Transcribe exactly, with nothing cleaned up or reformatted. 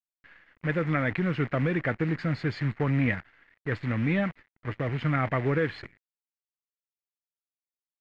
Μετά την ανακοίνωση ότι τα μέρη κατέληξαν σε συμφωνία. Η αστυνομία προσπαθούσε να απαγορεύσει